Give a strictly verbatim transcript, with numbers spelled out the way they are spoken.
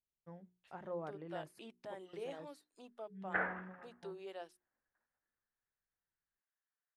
¿no? A robarle Total. las Y tan lejos, cosas. mi papá, No, no, si no. tuvieras